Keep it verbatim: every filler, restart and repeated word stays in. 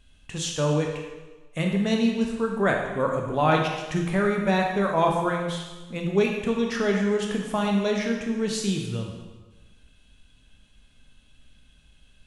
to stow it, and many with regret were obliged to carry back their offerings and wait till the treasurers could find leisure to receive them.